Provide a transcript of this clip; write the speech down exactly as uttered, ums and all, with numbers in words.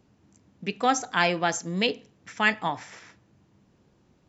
because I was made fun of